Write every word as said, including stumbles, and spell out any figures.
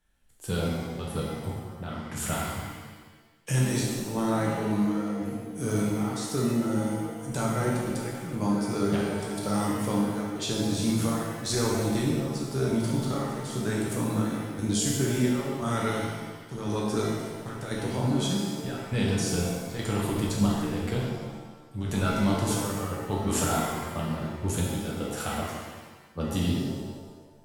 Het, uh, dat we ook naar moeten vragen. En is het belangrijk om uh, uh, naasten uh, daarbij te betrekken? Want uh, ja. je geeft aan van ja, patiënten zien vaak zelf niet in dat het uh, niet goed gaat. Ze denken van uh, ik ben de superhero, maar uh, terwijl dat de uh, praktijk toch anders is. Ja, nee, dat is uh, zeker een goed iets om aan te denken. Je moet inderdaad de mantelzorger ook bevragen van uh, hoe vindt u dat dat gaat. Want die